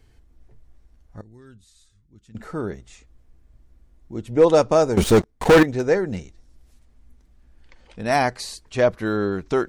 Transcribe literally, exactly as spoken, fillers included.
are words which encourage, which build up others according to their need. In Acts chapter thirteen,